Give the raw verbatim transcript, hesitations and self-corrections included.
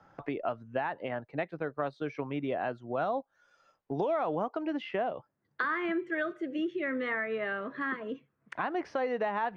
copy of that and connect with her across social media as well. Laura, welcome to the show. I am thrilled to be here, Mario. Hi. I'm excited to have